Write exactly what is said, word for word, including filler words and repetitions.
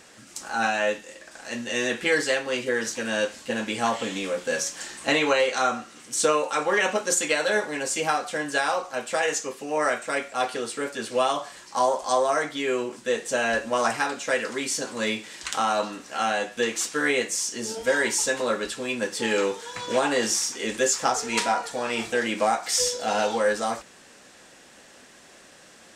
Uh, and, and it appears Emily here is gonna gonna be helping me with this. Anyway, um, so uh, we're gonna put this together. We're gonna see how it turns out. I've tried this before. I've tried Oculus Rift as well. I'll I'll argue that uh, while I haven't tried it recently, um, uh, the experience is very similar between the two. One is this cost me about twenty, thirty bucks, uh, whereas Oculus